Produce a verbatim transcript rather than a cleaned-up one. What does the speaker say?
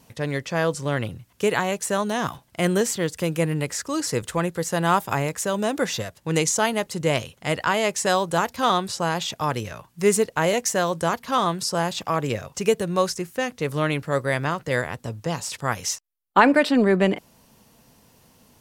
on your child's learning. Get I X L now. And listeners can get an exclusive twenty percent off I X L membership when they sign up today at IXL.com slash audio. Visit IXL.com slash audio to get the most effective learning program out there at the best price. I'm Gretchen Rubin.